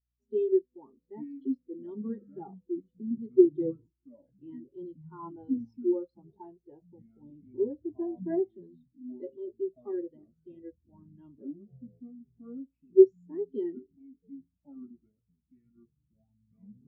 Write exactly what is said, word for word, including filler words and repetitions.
standard form. That's just the number itself. We see the digits and any commas or sometimes decimal points or sometimes fractions that might be part of that standard form number. The second